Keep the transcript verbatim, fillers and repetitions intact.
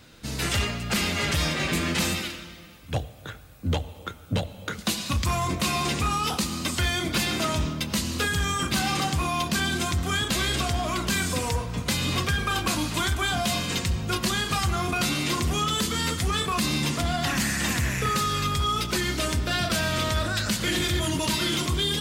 Doc, doc, doc.